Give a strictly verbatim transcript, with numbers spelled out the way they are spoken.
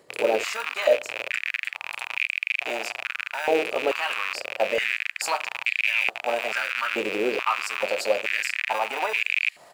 what I should get is all of my categories have been selected. Now, one of the things I might need to do is, obviously, once I've selected this, how do I get away with it?